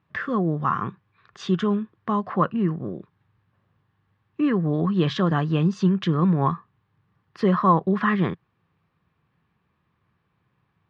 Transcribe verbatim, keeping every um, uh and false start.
特务网，其中包括狱伍。狱伍也受到严刑折磨，最后无法忍